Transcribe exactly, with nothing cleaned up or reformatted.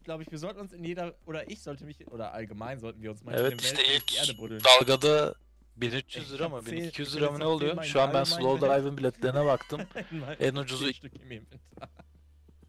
glaube ich, wir sollten uns in jeder, oder ich sollte mich, oder allgemein sollten wir uns mal evet, in işte ilk Erde buddeln. Dalgada bin üç yüz lira mı? bin iki yüz lira mı ne oluyor? Şu an ben Slow Dive'ın biletlerine baktım. En ucuzu